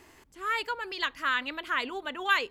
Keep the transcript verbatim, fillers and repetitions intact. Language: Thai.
ใช่ก็มันมีหลักฐานไงมันถ่ายรูปมาด้วย